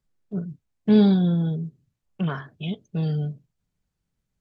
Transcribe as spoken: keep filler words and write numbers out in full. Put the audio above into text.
うん。うん。まあね。うん。